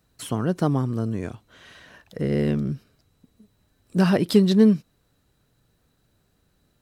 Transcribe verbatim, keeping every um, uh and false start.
sonra tamamlanıyor. Ee, daha ikincinin